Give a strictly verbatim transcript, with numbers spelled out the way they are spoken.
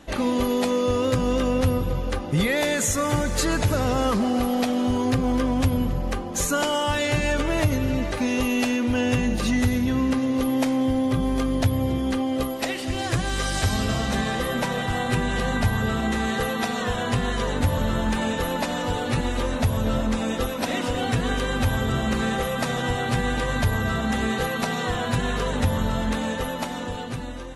ये सोचता हूँ साए में के मैं जीऊं।